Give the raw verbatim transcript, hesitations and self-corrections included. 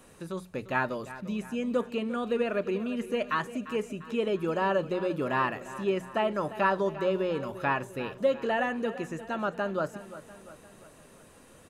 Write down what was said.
esos pecados, diciendo que no debe reprimirse, así que si quiere llorar, debe llorar, si está enojado, debe enojarse, declarando que se está matando así